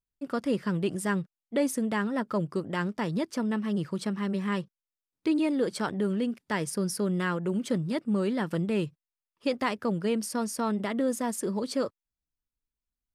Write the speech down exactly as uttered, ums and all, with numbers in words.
có thể khẳng định rằng đây xứng đáng là cổng cược đáng tải nhất trong năm hai nghìn không trăm hai mươi hai. Tuy nhiên, lựa chọn đường link tải Son Son nào đúng chuẩn nhất mới là vấn đề. Hiện tại cổng game Son Son đã đưa ra sự hỗ trợ